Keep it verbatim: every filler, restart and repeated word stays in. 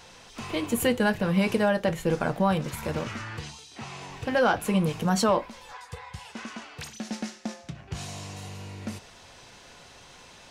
ペンチついてなくても平気で割れたりするから怖いんですけど。それでは次に行きましょう。